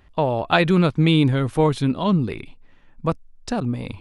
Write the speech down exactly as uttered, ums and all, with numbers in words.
Oh, I do not mean her fortune only. But tell me,